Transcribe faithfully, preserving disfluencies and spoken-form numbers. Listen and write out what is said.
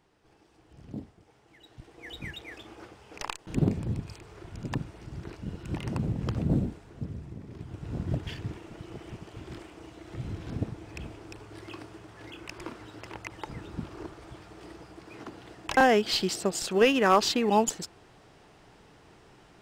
She's so sweet, all she wants is